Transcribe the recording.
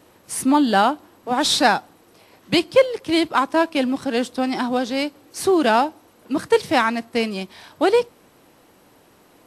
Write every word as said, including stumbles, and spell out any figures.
اسم الله وعشاق. بكل كليب اعطاك المخرج توني قهوجي صوره مختلفه عن الثانيه، ولكن